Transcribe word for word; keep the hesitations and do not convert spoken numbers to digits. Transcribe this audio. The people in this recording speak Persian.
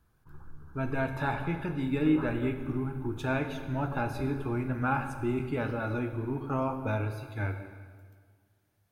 و در تحقیق دیگری در یک گروه کوچک، ما تاثیر توهین محض به یکی از اعضای گروه را بررسی کردیم.